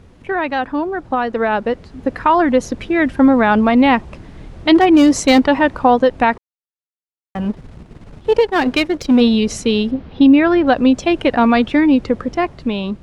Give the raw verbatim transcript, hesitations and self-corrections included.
After I got home, replied the rabbit, the collar disappeared from around my neck, and I knew Santa had called it back again. He did not give it to me, you see. He merely let me take it on my journey to protect me.